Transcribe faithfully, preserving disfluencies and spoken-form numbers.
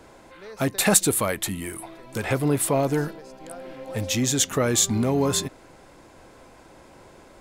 I testify to you that Heavenly Father and Jesus Christ know us